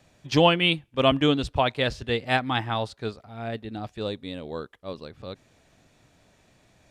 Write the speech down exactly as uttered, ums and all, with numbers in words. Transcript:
join me, but I'm doing this podcast today at my house because I did not feel like being at work. I was like, fuck.